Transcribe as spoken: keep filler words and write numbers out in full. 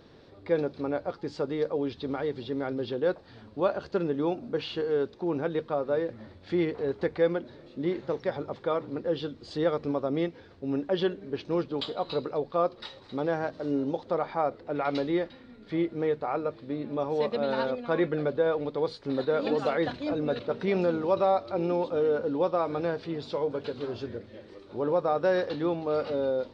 كانت من اقتصادية أو اجتماعية في جميع المجالات، واخترنا اليوم باش تكون هاللقاء فيه تكامل لتلقيح الأفكار من أجل صياغة المضامين، ومن أجل باش نوجدوا في أقرب الأوقات معناها المقترحات العملية فيما يتعلق بما هو قريب المدى ومتوسط المدى وبعيد المدى. تقييمنا الوضع أنه الوضع معناها فيه صعوبة كثيرة جدا، والوضع هذا اليوم